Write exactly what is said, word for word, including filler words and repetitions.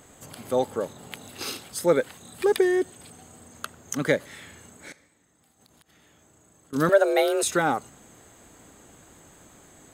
Velcro. Slip it. Flip it. Okay. Remember the main strap.